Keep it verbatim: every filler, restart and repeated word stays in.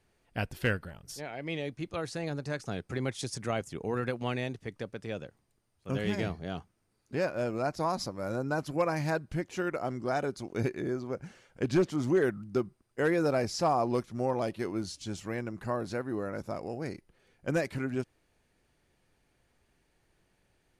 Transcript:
at the fairgrounds. Yeah, I mean, people are saying on the text line, it's pretty much just a drive-through. Ordered at one end, picked up at the other. So okay. There you go, yeah. Yeah, uh, that's awesome. And that's what I had pictured. I'm glad it's, it is. It just was weird. The area that I saw looked more like it was just random cars everywhere, and I thought, well, wait. And that could have just